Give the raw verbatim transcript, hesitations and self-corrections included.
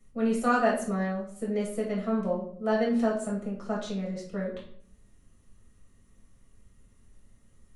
When he saw that smile, submissive and humble, Levin felt something clutching at his throat.